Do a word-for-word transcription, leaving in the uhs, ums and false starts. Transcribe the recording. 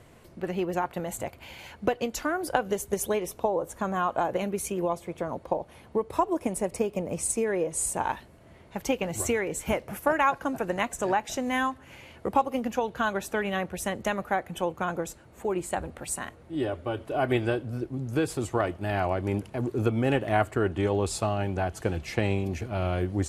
but he was optimistic. But in terms of this this latest poll that's come out, uh, the N B C Wall Street Journal poll, Republicans have taken a serious uh, have taken a serious hit. Preferred outcome for the next election now. Republican-controlled Congress, thirty-nine percent. Democrat-controlled Congress, forty-seven percent. Yeah, but, I mean, the, the, this is right now. I mean, the minute after a deal is signed, that's going to change. Uh, we